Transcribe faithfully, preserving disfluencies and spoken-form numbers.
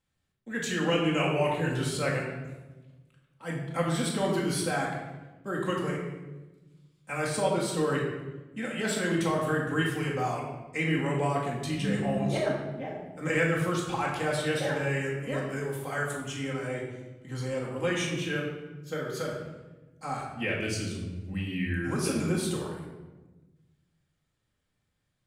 We'll get to your run, do not walk here in just a second. I, I was just going through the stack very quickly, and I saw this story. You know, yesterday we talked very briefly about Amy Robach and T J Holmes. Yeah, yeah. And they had their first podcast yesterday, yeah. and you yeah. know, they were fired from G M A because they had a relationship, et cetera, et cetera. Uh, yeah, this is weird. Listen to this story.